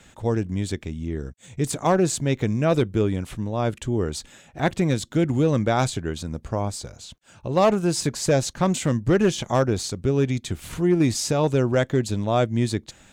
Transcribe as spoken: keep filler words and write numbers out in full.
recorded music a year. Its artists make another billion from live tours, acting as goodwill ambassadors in the process. A lot of this success comes from British artists' ability to freely sell their records and live music